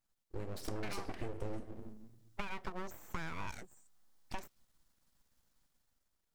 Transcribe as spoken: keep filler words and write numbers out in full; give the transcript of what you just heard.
Me gusta la música argentina. Bueno, como sabes,